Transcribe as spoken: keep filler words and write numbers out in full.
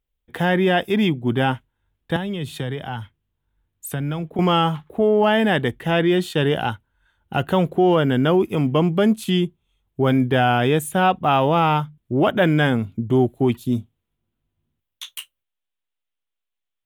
kariya iri guda ta hanyar shari'a, sannan kuma kowa yana da kariyar shari'a a kan kowane nau'in bambanci wanda ya saɓa wa waɗannan dokoki.